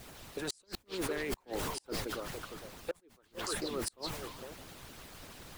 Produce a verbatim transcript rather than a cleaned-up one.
It is certainly very cold, said the guard. Everybody must feel it so.